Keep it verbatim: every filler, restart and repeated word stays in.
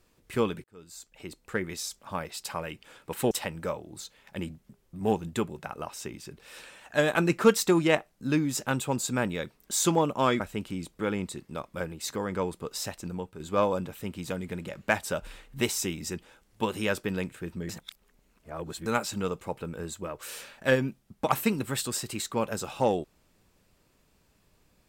purely because his previous highest tally before ten goals, and he more than doubled that last season. Uh, and they could still yet lose Antoine Semenyo, someone I, I think he's brilliant at not only scoring goals but setting them up as well, and I think he's only going to get better this season, but he has been linked with moves. Yeah, I was, that's another problem as well. Um, but I think the Bristol City squad as a whole